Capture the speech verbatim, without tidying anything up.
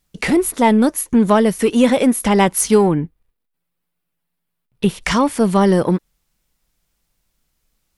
Die Künstler nutzten Wolle für ihre Installation. Ich kaufe Wolle, um